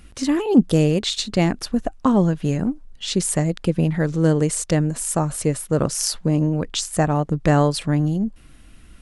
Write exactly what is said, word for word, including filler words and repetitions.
"Did I engage to dance with all of you?" she said, giving her lily stem the sauciest little swing which set all the bells ringing.